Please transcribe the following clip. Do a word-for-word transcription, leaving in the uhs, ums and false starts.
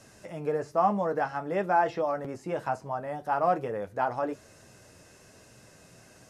انگلستان مورد حمله و شعارنویسی خصمانه قرار گرفت، در حالی